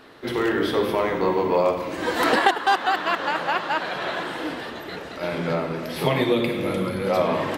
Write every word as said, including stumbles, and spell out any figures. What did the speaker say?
Twitter, you're so funny, blah, blah, blah. and, um, so, funny looking, by the way. That's uh,